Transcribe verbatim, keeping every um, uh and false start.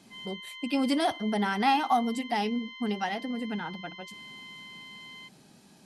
क्योंकि मुझे ना बनाना है और मुझे टाइम होने वाला है, तो मुझे बना दो फटाफट।